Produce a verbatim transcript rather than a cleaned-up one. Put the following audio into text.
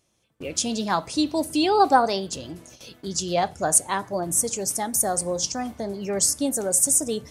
We are changing how people feel about aging. E G F plus apple and citrus stem cells will strengthen your skin's elasticity